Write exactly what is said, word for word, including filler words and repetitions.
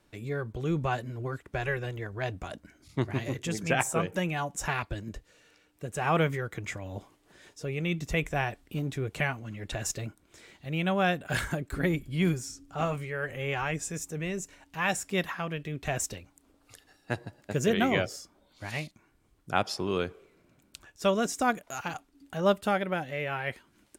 your blue button worked better than your red button, right? It just exactly. means something else happened that's out of your control. So you need to take that into account when you're testing. And you know what a great use of your A I system is? Ask it how to do testing. Because it knows, right? Absolutely. So let's talk. I, I love talking about A I.